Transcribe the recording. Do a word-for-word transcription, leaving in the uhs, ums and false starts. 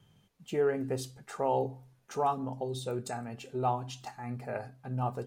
During this patrol, "Drum" also damaged a large tanker, another